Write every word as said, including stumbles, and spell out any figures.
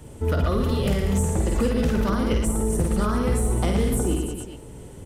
For O E Ms, equipment providers, suppliers, M N Cs.